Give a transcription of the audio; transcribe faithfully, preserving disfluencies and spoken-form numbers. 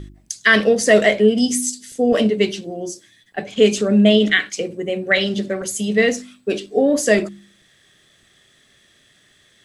And also at least four individuals appear to remain active within range of the receivers, which also